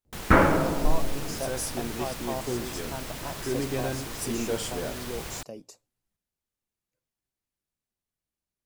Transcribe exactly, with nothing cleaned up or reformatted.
Sesseln richten ihr Pulche, Königinnen ziehen das Schwert.